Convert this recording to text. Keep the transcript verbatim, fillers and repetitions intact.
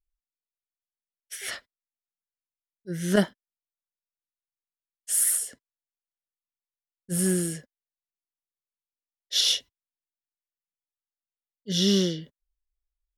th, th, s, z, sh, zh,